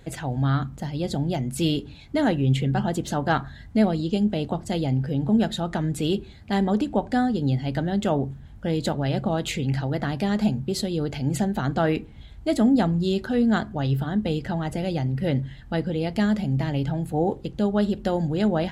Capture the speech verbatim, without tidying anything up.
籌碼就係一種人質，呢個係完全不可接受㗎。呢個已經被國際人權公約所禁止，但係某啲國家仍然係咁樣做。佢哋作為一個全球嘅大家庭，必須要挺身反對呢種任意拘押、違反被扣押者嘅人權，為佢哋嘅家庭帶嚟痛苦，亦都威脅到每一位